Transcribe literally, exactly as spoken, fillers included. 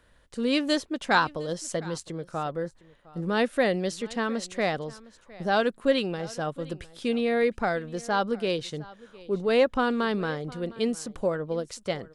To leave this metropolis, said Mister Micawber, and my friend Mister Thomas Traddles, without acquitting myself of the pecuniary part of this obligation, would weigh upon my mind to an insupportable extent.